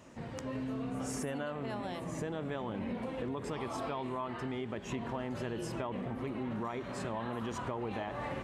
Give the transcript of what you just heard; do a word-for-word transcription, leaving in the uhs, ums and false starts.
Cinavillin. Cinavillin. It looks like it's spelled wrong to me, but she claims that it's spelled completely right, so I'm going to just go with that.